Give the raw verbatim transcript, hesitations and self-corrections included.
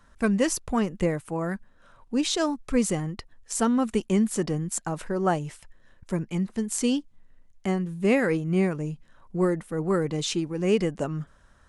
From this point, therefore, we shall present some of the incidents of her life, from infancy, and very nearly word for word as she related them.